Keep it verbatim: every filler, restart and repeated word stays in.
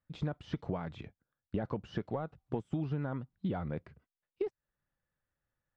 na przykładzie. Jako przykład posłuży nam Janek.